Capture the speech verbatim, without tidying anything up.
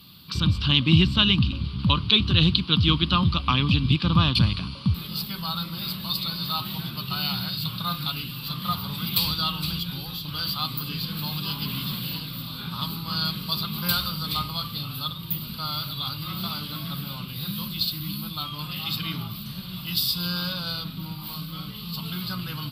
संस्थाएं भी हिस्सा लेंगी और कई तरह की प्रतियोगिताओं का आयोजन भी करवाया जाएगा। इसके बारे में स्पष्ट है, जैसा आपको भी बताया है, सत्रह तारीख सत्रह फरवरी दो हजार उन्नीस को सुबह सात बजे से नौ बजे के बीच में हम बस अड्डे लाडवा के अंदर एक राहगिरी का आयोजन करने वाले हैं, जो इस सीरीज में लाडवा में तीसरी होगी। इस सब डिवीजन लेवल